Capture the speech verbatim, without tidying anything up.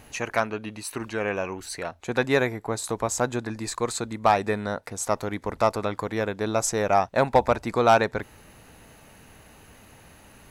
cercando di distruggere la Russia. C'è da dire che questo passaggio del discorso di Biden, che è stato riportato dal Corriere della Sera, è un po' particolare perché